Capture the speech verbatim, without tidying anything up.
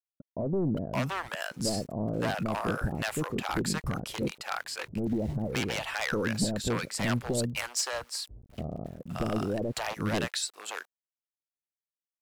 other meds, other meds that are, that are nephrotoxic or kidney toxic, maybe at higher, maybe at higher so risk. Examples, so examples, N SAIDs, uh, diuretics, uh, diuretics, those are